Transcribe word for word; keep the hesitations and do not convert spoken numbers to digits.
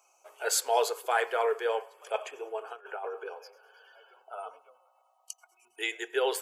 as small as a five dollar bill up to the one hundred dollar bills. Um, the, the bills